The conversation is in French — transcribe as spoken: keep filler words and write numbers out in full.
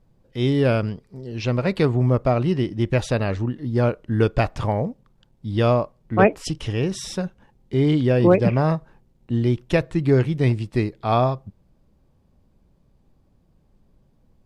Et euh, j'aimerais que vous me parliez des, des personnages. Il y a le patron, il y a le oui. petit Chris et il y a évidemment oui. les catégories d'invités. A,